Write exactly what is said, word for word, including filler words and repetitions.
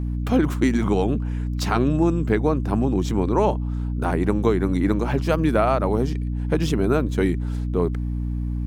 팔구일공 장문 백 원 단문 오십 원으로 나 이런 거 이런 거 이런 거 할 줄 압니다라고 해주, 해주시면은 저희 또